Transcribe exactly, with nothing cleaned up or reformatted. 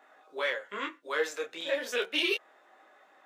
Where? Hmm? Where's the bee? There's a bee?